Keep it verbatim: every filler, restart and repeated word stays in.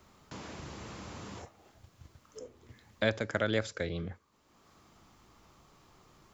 Это королевское имя.